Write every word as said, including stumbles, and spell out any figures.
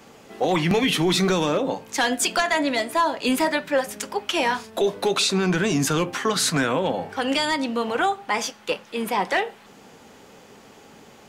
어, 이 몸이 좋으신가 봐요. 전 치과 다니면서 인사돌 플러스도 꼭 해요. 꼭꼭 씹는 데는 인사돌 플러스네요. 건강한 잇몸으로 맛있게 인사돌